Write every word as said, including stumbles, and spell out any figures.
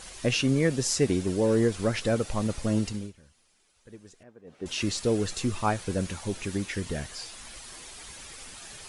As she neared the city, the warriors rushed out upon the plain to meet her, but it was evident that she still was too high for them to hope to reach her decks.